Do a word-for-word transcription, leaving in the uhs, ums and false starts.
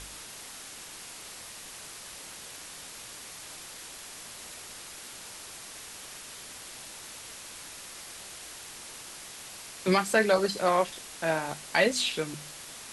Du machst da, glaube ich, auch äh, Eisschwimmen.